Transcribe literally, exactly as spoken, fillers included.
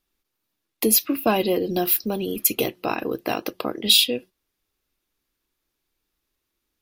This provided enough money to get by without the partnership.